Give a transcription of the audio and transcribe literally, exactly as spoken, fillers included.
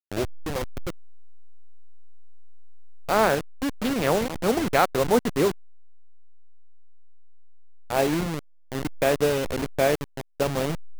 Ah, sim, é um, é um mangá, pelo amor de Deus. Aí ele cai da, ele cai da mãe